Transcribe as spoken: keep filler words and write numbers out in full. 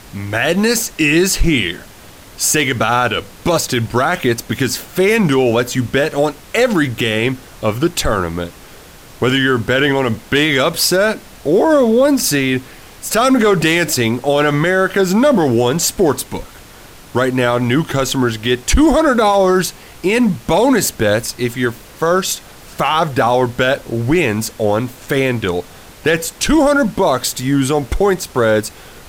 Madness is here. Say goodbye to busted brackets because FanDuel lets you bet on every game of the tournament. Whether you're betting on a big upset or a one seed, it's time to go dancing on America's number one sportsbook. Right now, new customers get two hundred dollars in bonus bets if your first five dollar bet wins on FanDuel. That's two hundred bucks to use on point spreads